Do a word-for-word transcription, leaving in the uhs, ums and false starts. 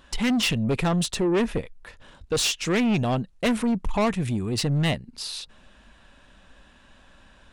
Tension becomes terrific. The strain on every part of you is immense.